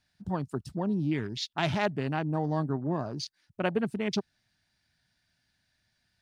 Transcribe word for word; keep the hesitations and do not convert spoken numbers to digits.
point for twenty years. I had been, I no longer was, but I've been a financial